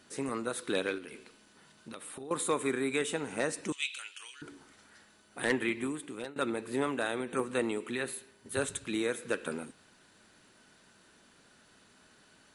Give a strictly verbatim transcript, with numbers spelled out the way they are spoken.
on the scleral rate. The force of irrigation has to be controlled and reduced when the maximum diameter of the nucleus just clears the tunnel.